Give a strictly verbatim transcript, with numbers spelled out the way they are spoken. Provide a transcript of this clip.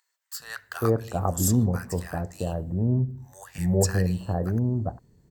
توی قبلی ما صحبت کردیم مهمترین و